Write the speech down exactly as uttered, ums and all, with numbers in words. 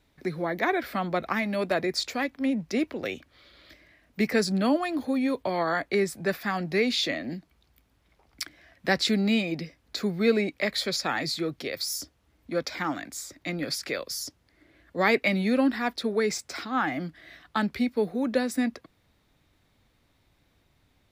who I got it from, but I know that it struck me deeply, because knowing who you are is the foundation that you need to really exercise your gifts, your talents, and your skills, right? And you don't have to waste time on people who doesn't